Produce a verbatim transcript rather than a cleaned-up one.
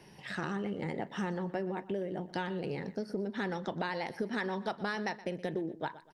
คะอะไรเงี้ยเดี๋ยวพาน้องไปวัดเลยแล้วกันอะไรเงี้ยก็คือไม่พาน้องกลับบ้านแหละคือพาน้องกลับบ้านแบบเป็นกระดูกอะ